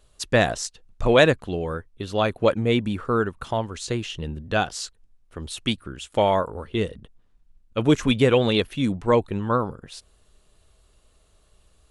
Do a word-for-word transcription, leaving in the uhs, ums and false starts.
its best. Poetic lore is like what may be heard of conversation in the dusk, from speakers far or hid, of which we get only a few broken murmurs.